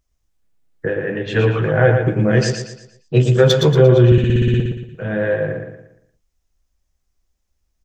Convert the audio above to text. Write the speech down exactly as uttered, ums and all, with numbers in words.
é, energia nuclear e tudo mais, um dos grandes problemas hoje é,